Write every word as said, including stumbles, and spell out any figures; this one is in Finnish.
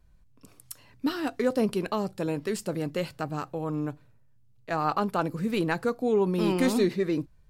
Mä jotenkin ajattelen, että ystävien tehtävä on antaa niin kuin hyviä näkökulmia, mm-hmm. kysyä hyvin